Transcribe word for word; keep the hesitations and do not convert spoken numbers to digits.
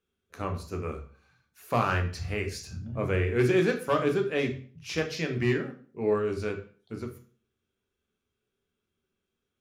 comes to the fine taste of a is, is it from is it a Chechen beer or is it is it